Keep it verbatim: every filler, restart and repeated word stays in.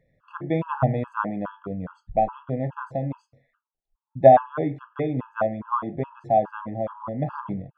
بین همه زمین‌های دنیا است. دنیا اصلا نیست. درهایی که بین زمین‌های بین سرزمین‌های مهم همینه.